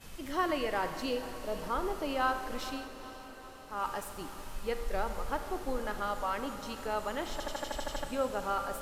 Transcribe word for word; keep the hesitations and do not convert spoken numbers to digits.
मेघालयराज्ये प्रधानतया कृषिः अस्ति, यत्र महत्त्वपूर्णः वाणिज्यिकवनोद्योगः अस्ति।